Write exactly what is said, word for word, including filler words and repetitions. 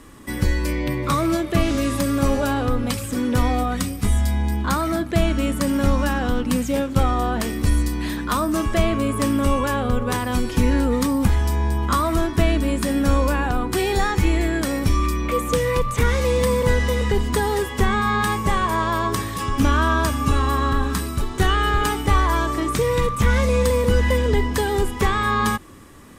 All the babies in the world, make some noise. All the babies in the world, use your voice. All the babies in the world, right on cue. All the babies in the world, we love you. Cause you're a tiny little thing that goes da-da, mama, da-da. Cause you're a tiny little thing that goes da.